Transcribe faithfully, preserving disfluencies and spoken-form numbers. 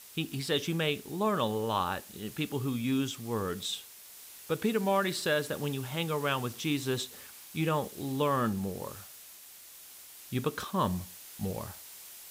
He, he says you may learn a lot, people who use words. But Peter Marty says that when you hang around with Jesus, you don't learn more. You become more.